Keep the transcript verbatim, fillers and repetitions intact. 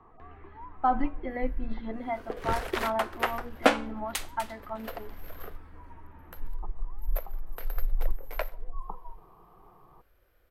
Public television has a far smaller role than in most other countries.